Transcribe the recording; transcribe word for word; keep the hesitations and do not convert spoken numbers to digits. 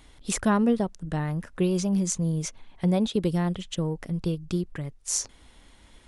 He scrambled up the bank, grazing his knees, and then she began to choke and take deep breaths.